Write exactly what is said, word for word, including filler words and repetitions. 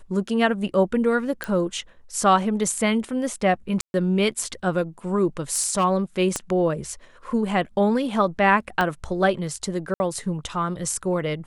looking out of the open door of the coach, saw him descend from the step into the midst of a group of solemn-faced boys who had only held back out of politeness to the girls whom Tom escorted.